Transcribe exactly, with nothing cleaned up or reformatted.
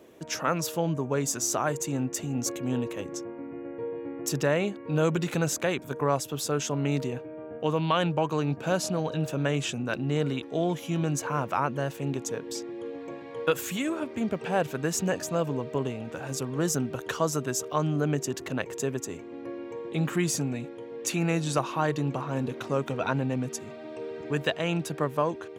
to transform the way society and teens communicate. Today, nobody can escape the grasp of social media, or the mind-boggling personal information that nearly all humans have at their fingertips. But few have been prepared for this next level of bullying that has arisen because of this unlimited connectivity. Increasingly, teenagers are hiding behind a cloak of anonymity, with the aim to provoke